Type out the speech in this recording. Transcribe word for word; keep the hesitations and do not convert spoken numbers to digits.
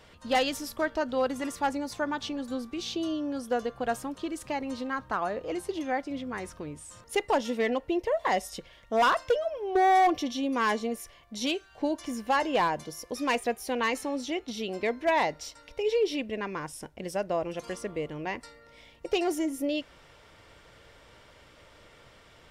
E aí esses cortadores, eles fazem os formatinhos dos bichinhos, da decoração que eles querem de Natal. Eles se divertem demais com isso. Você pode ver no Pinterest. Lá tem um monte de imagens de cookies variados. Os mais tradicionais são os de gingerbread, que tem gengibre na massa. Eles adoram, já perceberam, né? E tem os sneak...